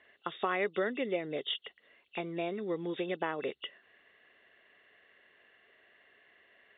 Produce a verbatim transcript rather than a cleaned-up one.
A fire burned in their midst, and men were moving about it.